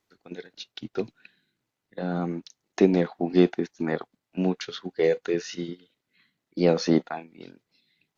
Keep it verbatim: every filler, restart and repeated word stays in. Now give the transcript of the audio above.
cuando era chiquito era mm, tener juguetes, tener muchos juguetes y, y así también.